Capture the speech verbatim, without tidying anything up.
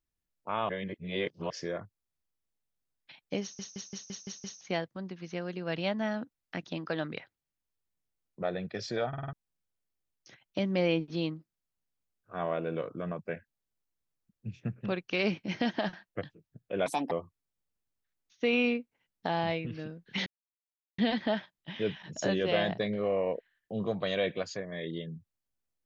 Ah, ok, ingeniería de capacidad. Es, es, es, es, es- es Universidad Pontificia Bolivariana aquí en Colombia, Vale, ¿en qué ciudad? en Medellín. Ah, vale, lo, lo noté. ¿Por qué? El acento. Sí, ay, no. Yo, O sí, yo también sea, tengo un compañero de clase de Medellín.